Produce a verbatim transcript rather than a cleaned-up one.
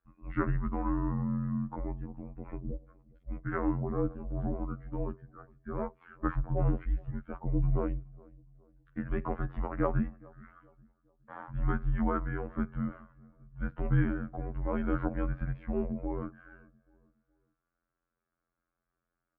J'arrive dans le, comment dire, dans, dans mon groupe. Mon père, euh, voilà, dire bonjour mon adjudant, et cetera, et cetera. Bah, je prends mon fils qui veut faire commando marine. Et le mec, en fait, il m'a regardé. Il m'a dit, ouais, mais en fait, euh, laisse tomber, euh, commando marine, là, je reviens des sélections, bon, moi,